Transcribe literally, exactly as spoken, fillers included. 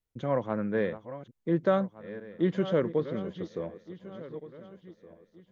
신청하러 가는데 일단 일 초 차이로 버스를 놓쳤어.